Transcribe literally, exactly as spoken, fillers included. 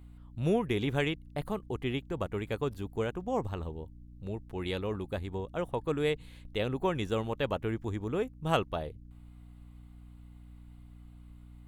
মোৰ ডেলিভাৰীত এখন অতিৰিক্ত বাতৰি কাকত যোগ কৰাটো বৰ ভাল হ'ব! মোৰ পৰিয়ালৰ লোক আহিব আৰু সকলোৱে তেওঁলোকৰ নিজৰ মতে বাতৰি পঢ়িবলৈ ভাল পায়।